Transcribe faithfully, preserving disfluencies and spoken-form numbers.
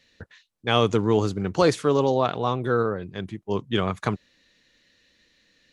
now that the rule has been in place for a little while longer and, and people, you know, have come